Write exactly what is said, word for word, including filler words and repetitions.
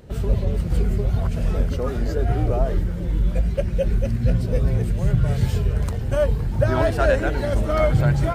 Sorry, you said who I. You only said it then.